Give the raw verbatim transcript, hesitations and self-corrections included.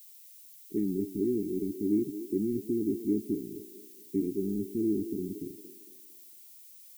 El ensayo de guerra civil tenía solo dieciocho años, pero con una sólida formación.